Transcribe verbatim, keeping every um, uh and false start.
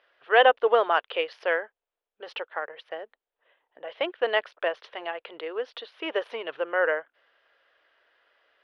"I've read up the Wilmot case, sir," Mister Carter said, "and I think the next best thing I can do is to see the scene of the murder."